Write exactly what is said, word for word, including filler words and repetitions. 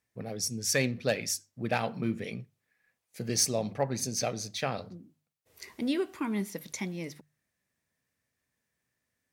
when I was in the same place without moving for this long, probably since I was a child. And you were Prime Minister for ten years.